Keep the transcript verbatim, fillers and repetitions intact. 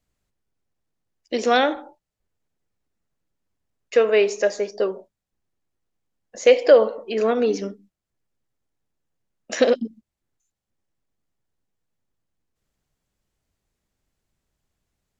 Islã? Deixa eu ver se tu acertou. Acertou. Islamismo.